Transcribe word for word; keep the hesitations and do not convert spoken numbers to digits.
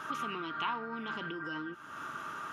sa mga tao nakadugang